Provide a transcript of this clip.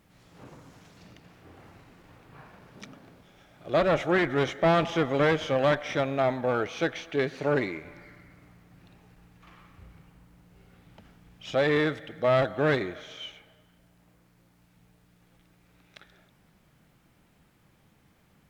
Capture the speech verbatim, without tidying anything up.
Let us read responsively selection number sixty-three. Saved by grace.